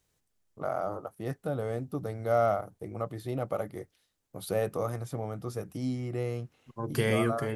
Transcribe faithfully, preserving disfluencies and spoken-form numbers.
la, la fiesta, el evento tenga, tenga una piscina para que, no sé, todas en ese momento se tiren Ok, y toda ok. la,